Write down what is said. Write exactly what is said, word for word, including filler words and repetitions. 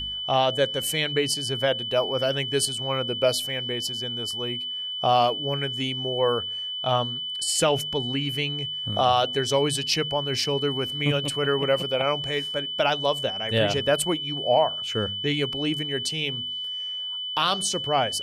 uh, that the fan bases have had to deal with. I think this is one of the best fan bases in this league. Uh, one of the more um, self-believing. Mm. Uh, there's always a chip on their shoulder with me on Twitter or whatever that I don't pay. But but I love that. I yeah. appreciate it. That's what you are. Sure. That you believe in your team. I'm surprised.